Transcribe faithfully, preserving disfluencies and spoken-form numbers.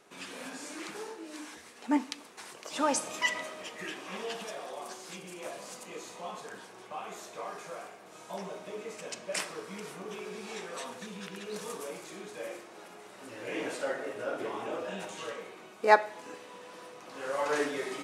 Come on, it's a choice. C B S is sponsored by Star Trek. On the biggest and best reviewed movie of the year on D V D and Blu-ray Tuesday. Yeah, they're gonna start getting ugly, you know that. Yep. They're already your